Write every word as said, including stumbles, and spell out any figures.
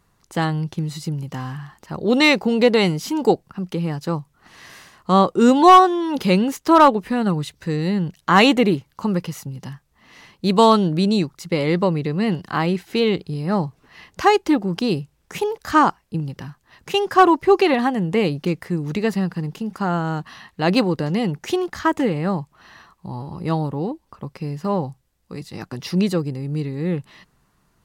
짱 김수지입니다. 자, 오늘 공개된 신곡 함께 해야죠. 어, 음원 갱스터라고 표현하고 싶은 아이들이 컴백했습니다. 이번 미니 육 집의 앨범 이름은 I Feel이에요. 타이틀곡이 퀸카입니다. 퀸카로 표기를 하는데 이게 그 우리가 생각하는 퀸카라기보다는 퀸카드예요. 어, 영어로 그렇게 해서 이제 약간 중의적인 의미를